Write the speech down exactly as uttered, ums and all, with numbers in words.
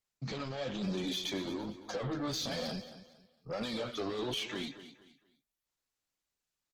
You can imagine these two, covered with sand, running up the little street.